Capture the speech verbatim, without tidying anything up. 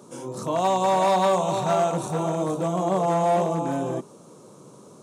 خواهر خدا